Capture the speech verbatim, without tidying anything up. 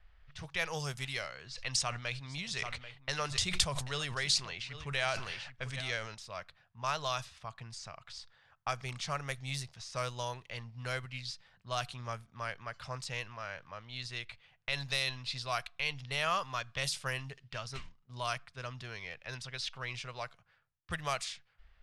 took down all her videos and started making music. Started making and music. on TikTok really recently, she really put out she put a video out. and it's like, my life fucking sucks. I've been trying to make music for so long and nobody's liking my, my, my content, my, my music. And then she's like, and now my best friend doesn't like that I'm doing it. And it's like a screenshot of like pretty much